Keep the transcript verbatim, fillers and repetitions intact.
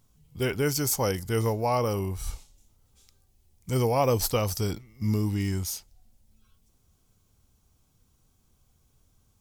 there, there's just like, there's a lot of, there's a lot of stuff that movies